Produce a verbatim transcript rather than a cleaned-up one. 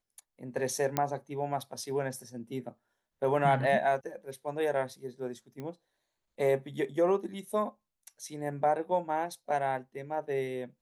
entre ser más activo o más pasivo en este sentido. Pero bueno, uh-huh. eh, te respondo y ahora sí que lo discutimos. Eh, yo, yo lo utilizo, sin embargo, más para el tema de